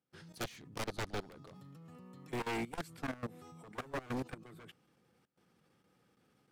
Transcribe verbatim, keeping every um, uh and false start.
coś bardzo odległego. Jest to odległe, ale nie tak bardzo jak